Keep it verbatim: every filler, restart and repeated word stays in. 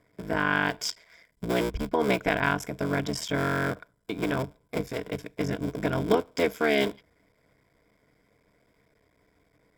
that when people make that ask at the register, you know, if it if is it going to look different?